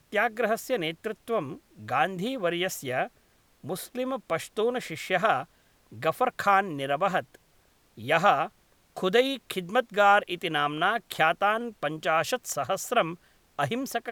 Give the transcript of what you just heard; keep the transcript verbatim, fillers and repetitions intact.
सत्याग्रहस्य नेतृत्वं गान्धीवर्यस्य मुस्लिमपश्तूनशिष्यः गफ्फरखान् निरवहत्, यः खुदै खिद्मतगार् इति नाम्ना ख्यातान् पञ्चाशत्सहस्रम् अहिंसककार्यकर्तारन्